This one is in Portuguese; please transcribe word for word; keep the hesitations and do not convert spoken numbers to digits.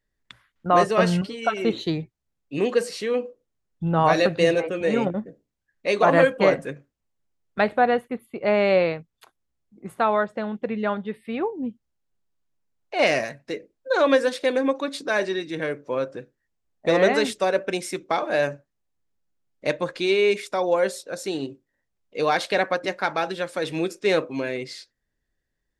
Mas eu Nossa, acho nunca que assisti. nunca assistiu, vale a Nossa, de pena jeito também. nenhum. É igual Parece Harry que é. Potter. Mas parece que se- é, Star Wars tem um trilhão de filme. É, te- não, mas acho que é a mesma quantidade ali de Harry Potter. Pelo menos a É? história principal é. É porque Star Wars, assim, eu acho que era pra ter acabado já faz muito tempo, mas